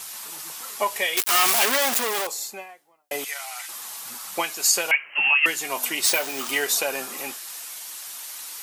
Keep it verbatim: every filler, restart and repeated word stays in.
Okay, um, I ran into a little snag when I uh, went to set up the original three seventy gear set in, in